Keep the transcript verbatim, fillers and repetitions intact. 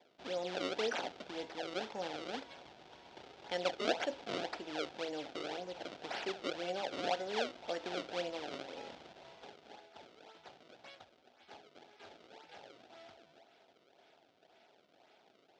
you'll notice the adrenal gland and the proximity to the adrenal gland, which is the suprarenal artery or the adrenal artery.